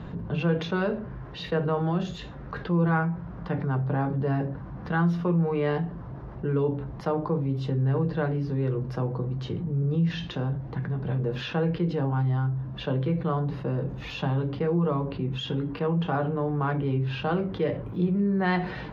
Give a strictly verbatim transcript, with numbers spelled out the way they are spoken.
rzeczy, świadomość, która tak naprawdę transformuje lub całkowicie neutralizuje lub całkowicie niszczy tak naprawdę wszelkie działania, wszelkie klątwy, wszelkie uroki, wszelką czarną magię i wszelkie inne